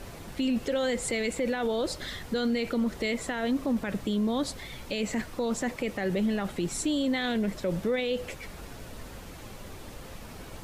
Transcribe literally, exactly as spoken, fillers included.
filtro de C B C La Voz, donde, como ustedes saben, compartimos esas cosas que tal vez en la oficina o en nuestro break